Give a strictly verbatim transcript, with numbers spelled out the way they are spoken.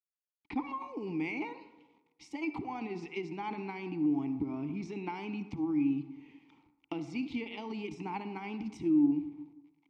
Come on, man. Saquon is, is not a ninety-one, bro. He's a ninety-three. Ezekiel Elliott's not a ninety-two.